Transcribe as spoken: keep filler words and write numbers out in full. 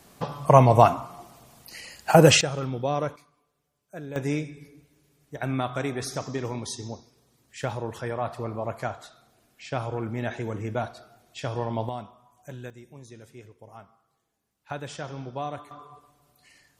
رمضان، هذا الشهر المبارك الذي عما قريب يستقبله المسلمون، شهر الخيرات والبركات، شهر المنح والهبات، شهر رمضان الذي أنزل فيه القرآن. هذا الشهر المبارك